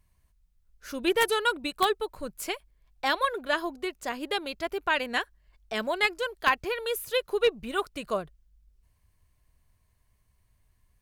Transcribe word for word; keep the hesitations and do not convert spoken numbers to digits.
সুবিধাজনক বিকল্প খুঁজছে এমন গ্রাহকদের চাহিদা মেটাতে পারে না এমন একজন কাঠের মিস্ত্রি খুবই বিরক্তিকর।